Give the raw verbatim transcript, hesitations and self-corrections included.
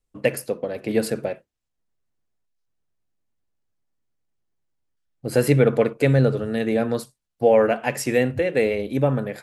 contexto para que yo sepa. O sea, sí, pero ¿por qué me lo troné? Digamos, por accidente de iba manejando.